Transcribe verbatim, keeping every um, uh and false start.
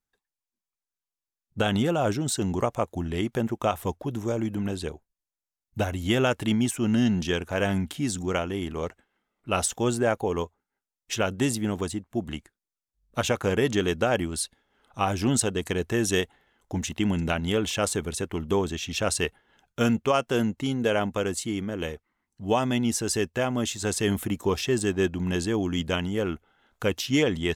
Daniel a ajuns în groapa cu lei pentru că a făcut voia lui Dumnezeu. Dar el a trimis un înger care a închis gura leilor, l-a scos de acolo și l-a dezvinovățit public. Așa că regele Darius a ajuns să decreteze, cum citim în Daniel șase, versetul douăzeci și șase, în toată întinderea împărăției mele, oamenii să se teamă și să se înfricoșeze de Dumnezeul lui Daniel, căci el este